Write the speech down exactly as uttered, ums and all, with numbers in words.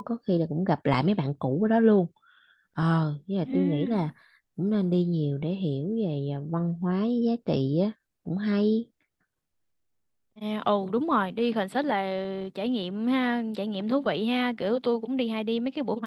có khi là cũng gặp lại mấy bạn cũ ở đó luôn. Ờ nhưng mà tôi nghĩ là Ừ. cũng nên đi nhiều để hiểu về à, văn hóa với giá trị á, cũng hay. À, ừ đúng rồi, đi concert là trải nghiệm ha, trải nghiệm thú vị ha, kiểu tôi cũng đi hay đi mấy cái buổi